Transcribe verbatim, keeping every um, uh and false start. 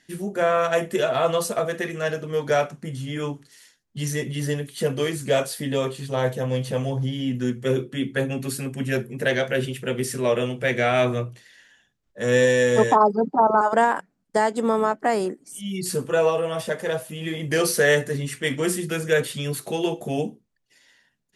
divulgar. Aí te- a nossa a veterinária do meu gato pediu, dize- dizendo que tinha dois gatos filhotes lá que a mãe tinha morrido e per- pe- perguntou se não podia entregar pra gente pra ver se Laura não pegava. No É, caso, pra Laura dar de mamar pra eles. isso, pra Laura não achar que era filho e deu certo. A gente pegou esses dois gatinhos, colocou.